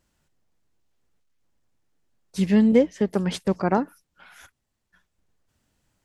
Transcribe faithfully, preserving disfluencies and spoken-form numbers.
自分でそれとも人から？